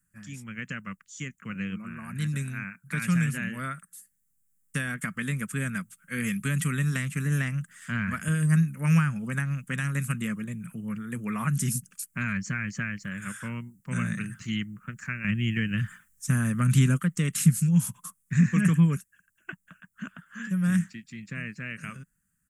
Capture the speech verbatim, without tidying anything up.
กิ้งมันก็จะแบบเครียดกว่าเดิมร้อนๆนิดนึงก็ช่วงนึงผมว่าจะกลับไปเล่นกับเพื่อนแบบเออเห็นเพื่อนชวนเล่นแรงชวนเล่นแรงว่าเอองั้นว่างๆผมก็ไปนั่งไปนั่งเล่นคนเดียวไปเล่นโอ้โหเลยหัวร้อนจริงอ่าใช่ใช่ใช่ครับเพราะเพราะมันเป็นทีมค่อนข้างไอ้นี่ด้วยนะใช่บางทีเราก็เจอทีมโง่พูดก็พูดใช่ไหมจริงๆใช่ใช่ครับ